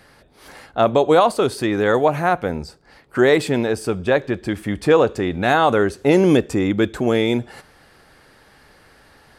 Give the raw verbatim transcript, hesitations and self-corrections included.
Uh, but we also see there what happens. Creation is subjected to futility. Now there's enmity between